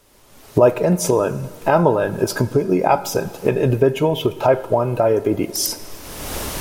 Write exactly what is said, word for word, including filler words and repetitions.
Like insulin, amylin is completely absent in individuals with type one diabetes.